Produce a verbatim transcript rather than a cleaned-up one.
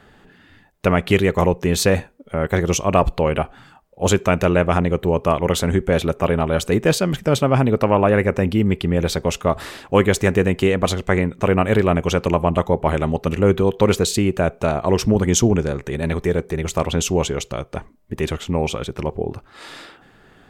Tämä kirja, kun haluttiin se käsikirjoitus adaptoida, osittain tälleen vähän niin kuin tuota luodakseen hypeiselle tarinalle, ja sitten itsessään myöskin tämmöisenä vähän niin kuin tavallaan jälkikäteen gimmikki mielessä, koska oikeastihan tietenkin Empire Strikes Backin tarina on erilainen kuin se, että ollaan vaan Dagobahilla, mutta nyt löytyy todiste siitä, että aluksi muutenkin suunniteltiin, ennen kuin tiedettiin niin kuin Star Warsin suosiosta, että miten se nousee sitten lopulta.